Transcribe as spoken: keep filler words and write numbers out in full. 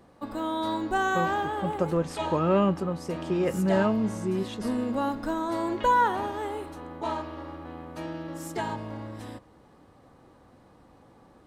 computadores quanto, não sei o que, não existe isso.